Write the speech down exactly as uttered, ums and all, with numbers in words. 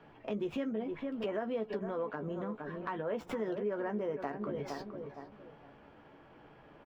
En diciembre, diciembre quedó abierto un nuevo camino al oeste del río Grande de Tárcoles.